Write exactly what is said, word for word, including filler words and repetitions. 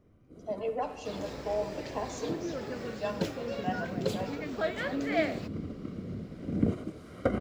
An eruption that formed the castles.